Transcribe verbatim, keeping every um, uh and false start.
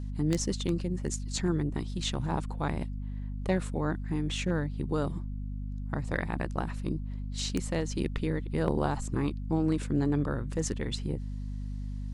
and Missus Jenkins is determined that he shall have quiet. Therefore, I am sure he will," Arthur added, laughing. "She says he appeared ill last night only from the number of visitors he had